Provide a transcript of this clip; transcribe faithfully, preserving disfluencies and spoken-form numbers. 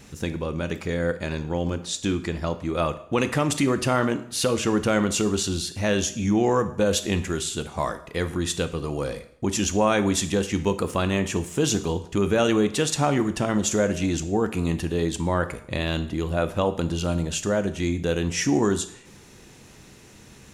The thing about Medicare and enrollment, Stu can help you out. When it comes to your retirement, Social Retirement Services has your best interests at heart every step of the way, which is why we suggest you book a financial physical to evaluate just how your retirement strategy is working in today's market. And you'll have help in designing a strategy that ensures